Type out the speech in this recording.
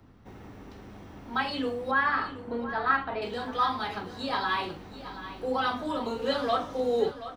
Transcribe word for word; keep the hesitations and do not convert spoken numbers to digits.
ไม่รู้ว่ามึงจะลากประเด็นเรื่องกล้องมาทำที่อะไรกูกำลังพูดกับมึงเรื่องรถกู